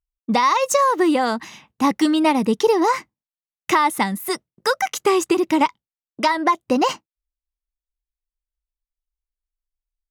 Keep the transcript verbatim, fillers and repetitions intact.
大丈夫よ。匠ならできるわ。母さんすっごく期待してるから。頑張ってね。